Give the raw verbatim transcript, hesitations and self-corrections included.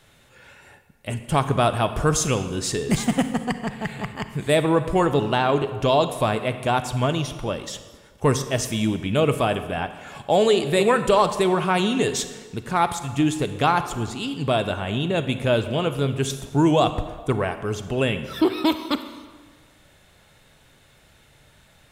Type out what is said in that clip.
And talk about how personal this is. They have a report of a loud dogfight at Got Money's place. Of course, S V U would be notified of that. Only they weren't dogs, they were hyenas. The cops deduced that Gotts was eaten by the hyena because one of them just threw up the rapper's bling.